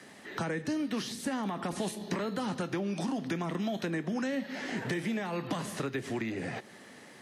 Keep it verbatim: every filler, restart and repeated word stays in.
care, dându-și seama că a fost prădată de un grup de marmote nebune, devine albastră de furie.